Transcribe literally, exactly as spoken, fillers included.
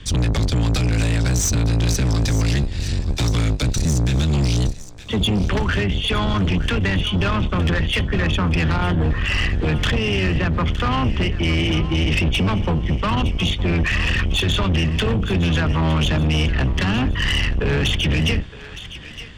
Son départemental de l'A R S de Sèvres, interrogé par euh, Patrice Bémanangi. C'est une progression du taux d'incidence, donc de la circulation virale euh, très importante et, et, et effectivement préoccupante, puisque ce sont des taux que nous n'avons jamais atteints, euh, ce qui veut dire